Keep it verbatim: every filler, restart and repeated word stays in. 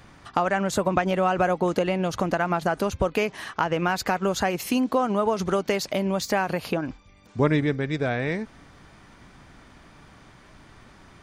Ahora nuestro compañero Álvaro Coutelén nos contará más datos porque, además, Carlos, hay cinco nuevos brotes en nuestra región. Bueno, y bienvenida, ¿eh?